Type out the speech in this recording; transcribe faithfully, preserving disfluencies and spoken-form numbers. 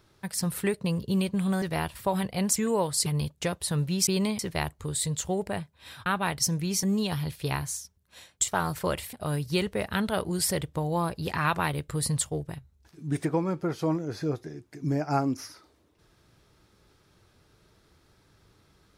Som flygtning i nitten hundrede får han ansat tyve år siden et job som vicevært på Centropa, arbejde som vice nioghalvfjerds. Svaret for at hjælpe andre udsatte borgere i arbejde på Centropa. Hvis det kommer en person med angst,